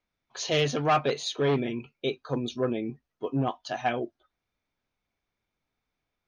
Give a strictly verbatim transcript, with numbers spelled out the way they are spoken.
Fox hears a rabbit screaming, it comes running, but not to help.